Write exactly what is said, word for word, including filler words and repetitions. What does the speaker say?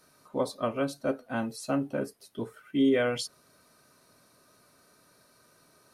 He was arrested and sentenced to three years.